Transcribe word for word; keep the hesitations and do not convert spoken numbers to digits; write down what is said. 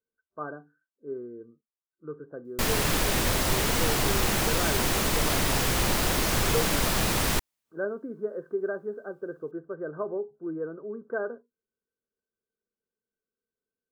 para eh, los estallidos de, de, de radio. La noticia es que gracias al telescopio espacial Hubble pudieron ubicar